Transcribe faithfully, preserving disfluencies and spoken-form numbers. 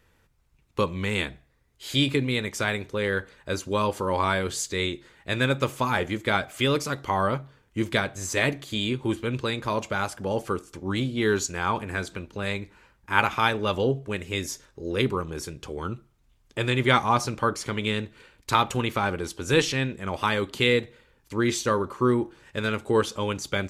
But man, he can be an exciting player as well for Ohio State. And then at the five, you've got Felix Okpara. You've got Zed Key, who's been playing college basketball for three years now and has been playing at a high level when his labrum isn't torn. And then you've got Austin Parks coming in, top twenty-five at his position, an Ohio kid, three-star recruit. And then, of course, Owen Spencer.